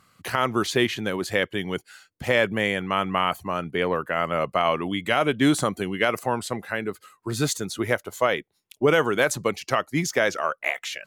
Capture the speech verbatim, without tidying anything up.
conversation that was happening with Padme and Mon Mothma and Bail Organa about, we got to do something. We got to form some kind of resistance. We have to fight. Whatever. That's a bunch of talk. These guys are action.